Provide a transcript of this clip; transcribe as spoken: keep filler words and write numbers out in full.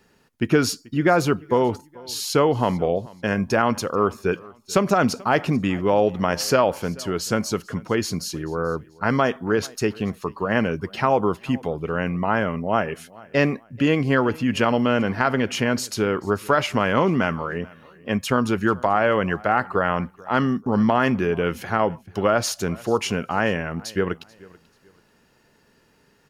because you guys are both so humble and down to earth that sometimes I can be lulled myself into a sense of complacency where I might risk taking for granted the caliber of people that are in my own life. And being here with you gentlemen and having a chance to refresh my own memory in terms of your bio and your background, I'm reminded of how blessed and fortunate I am to be able to